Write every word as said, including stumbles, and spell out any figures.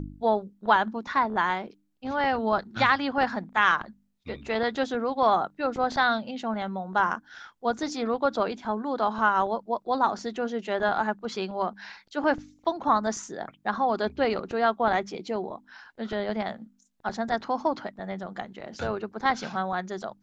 我玩不太来，因为我压力会很大，觉觉得就是如果比如说像英雄联盟吧，我自己如果走一条路的话，我我我老是就是觉得哎不行，我就会疯狂的死，然后我的队友就要过来解救我，就觉得有点好像在拖后腿的那种感觉，所以我就不太喜欢玩这种。